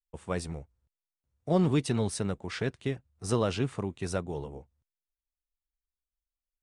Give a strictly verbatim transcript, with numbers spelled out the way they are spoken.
возьму. Он вытянулся на кушетке, заложив руки за голову.